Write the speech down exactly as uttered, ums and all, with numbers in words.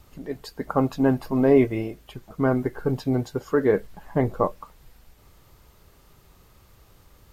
Into the Continental Navy to command the Continental frigate "Hancock".